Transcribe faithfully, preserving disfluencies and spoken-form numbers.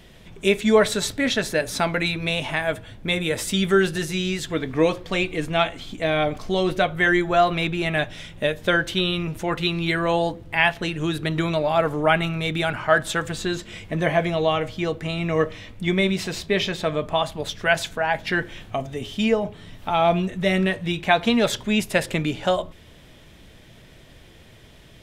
If you are suspicious that somebody may have maybe a Seaver's disease where the growth plate is not uh, closed up very well, maybe in a, a thirteen, fourteen year old athlete who's been doing a lot of running, maybe on hard surfaces, and they're having a lot of heel pain, or you may be suspicious of a possible stress fracture of the heel, um, then the calcaneal squeeze test can be helped.